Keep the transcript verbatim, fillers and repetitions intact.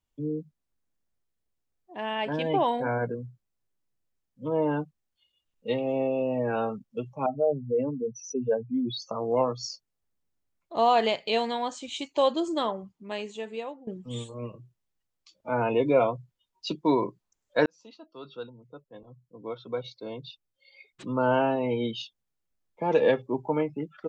Hum, Ah, que Ai, bom. cara. É, é, eu tava vendo, você já viu Star Wars? Olha, eu não assisti todos não, mas já vi alguns. Hum, ah, legal. Tipo, assista todos, vale muito a pena. Eu gosto bastante. Mas, cara, é, eu comentei